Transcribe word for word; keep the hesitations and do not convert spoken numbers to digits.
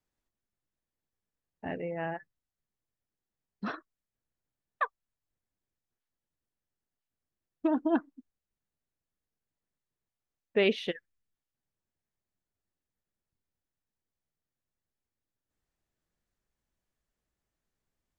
अरे यार। स्पेसशिप।